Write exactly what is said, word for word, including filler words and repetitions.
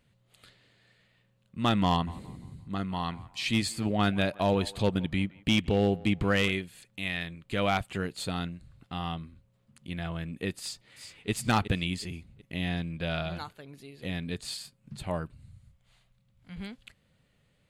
My mom. My mom. She's the one that always told me to be be bold, be brave, and go after it, son. Um, you know, and it's it's not been easy, and uh, nothing's easy, and it's it's hard. Mm-hmm.